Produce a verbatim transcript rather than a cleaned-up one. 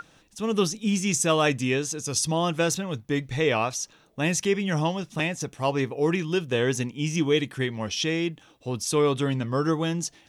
It's one of those easy sell ideas. It's a small investment with big payoffs. Landscaping your home with plants that probably have already lived there is an easy way to create more shade, hold soil during the murder winds,